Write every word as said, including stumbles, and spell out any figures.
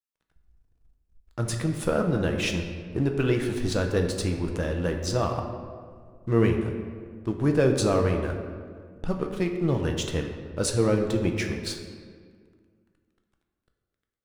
And to confirm the nation in the belief of his identity with their late Tsar, Marina, the widowed Tsarina, publicly acknowledged him as her own Dmitrix.